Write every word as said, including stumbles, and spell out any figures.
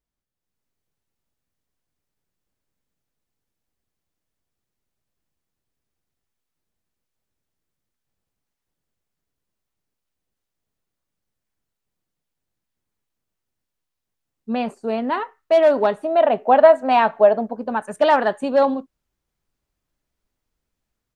Me suena, pero igual si me recuerdas, me acuerdo un poquito más. Es que la verdad sí veo mucho.